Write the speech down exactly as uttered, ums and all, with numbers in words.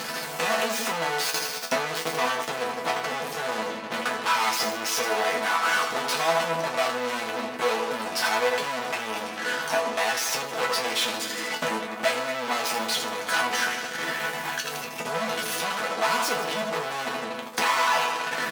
Lots of people